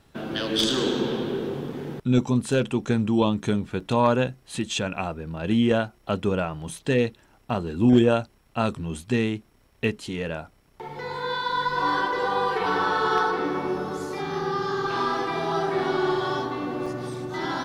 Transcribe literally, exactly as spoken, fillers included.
Në koncert u kënduan këngë fetare, siç janë Ave Maria, Adoramus Te, Alleluja, Agnus Dei e tjera.